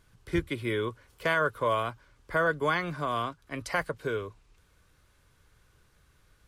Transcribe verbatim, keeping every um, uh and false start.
Pukehu, Caraquaw, Paraguanghaw, and Takapau.